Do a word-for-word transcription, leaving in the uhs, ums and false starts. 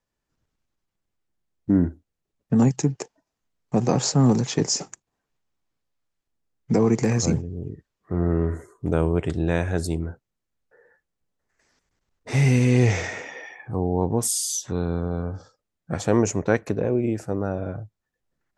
مم. يونايتد ولا ارسنال ولا تشيلسي؟ دوري لا هزيمة. طيب. مم. دوري لا هزيمة. إيه، هو بص، آه، عشان مش متأكد قوي فأنا